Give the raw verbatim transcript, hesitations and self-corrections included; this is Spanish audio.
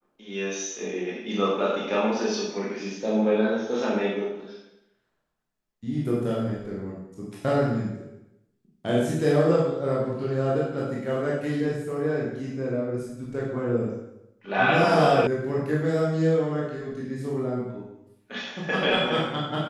y este, y lo platicamos eso, porque sí están buenas estas anécdotas. Y totalmente, hermano, totalmente. A ver si tenemos la, la oportunidad de platicar de aquella historia del kinder, a ver si tú te acuerdas. Claro, Una de por qué me da miedo ahora que utilizo blanco.